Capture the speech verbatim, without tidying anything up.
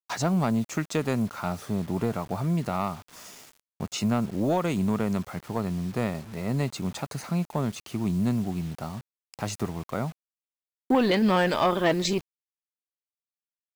가장 많이 출제된 가수의 노래라고 합니다. 뭐 지난 오월에 이 노래는 발표가 됐는데 내내 지금 차트 상위권을 지키고 있는 곡입니다. 다시 들어볼까요? Ullen neun Orange